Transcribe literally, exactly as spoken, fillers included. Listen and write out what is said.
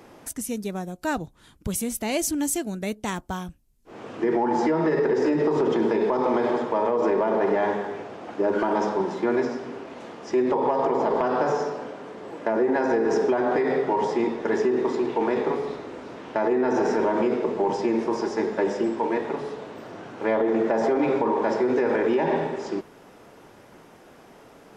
que se han llevado a cabo, pues esta es una segunda etapa. Demolición de trescientos ochenta y cuatro metros cuadrados de barda ya, ya en malas condiciones, ciento cuatro zapatas, cadenas de desplante por trescientos cinco metros, cadenas de cerramiento por ciento sesenta y cinco metros, rehabilitación y colocación de herrería.